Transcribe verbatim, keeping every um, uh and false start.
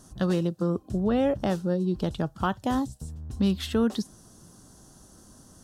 available wherever you get your podcasts. Make sure to